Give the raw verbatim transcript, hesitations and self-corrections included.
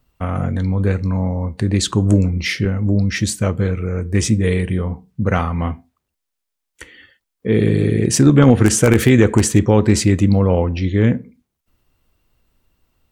nel moderno tedesco Wunsch. Wunsch sta per desiderio, brama. E se dobbiamo prestare fede a queste ipotesi etimologiche,